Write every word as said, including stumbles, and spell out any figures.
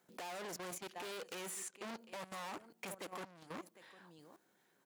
Les voy a decir que es un honor que esté conmigo.